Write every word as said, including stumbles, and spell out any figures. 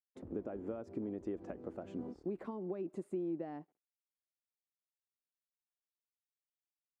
the diverse community of tech professionals. We can't wait to see you there.